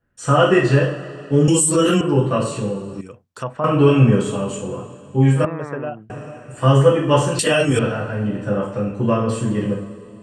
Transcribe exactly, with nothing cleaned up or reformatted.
Sadece omuzların rotasyon oluyor. Kafan dönmüyor sağa sola. O yüzden mesela fazla bir basınç gelmiyor herhangi bir taraftan kulağına su girme